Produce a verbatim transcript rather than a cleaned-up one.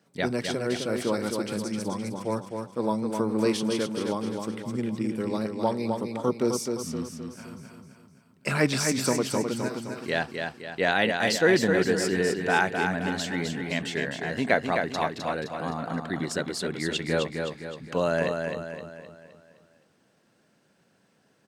Yeah. The next yeah. generation, I feel like that's what Gen Z is longing for. They're longing for relationship, they're longing for community, they're longing for purpose. And I just I see so much hope in that. Yeah, yeah, yeah. Yeah, I, I started to notice it back in my ministry in New Hampshire. I think I probably talked about it on, on a previous episode years ago. But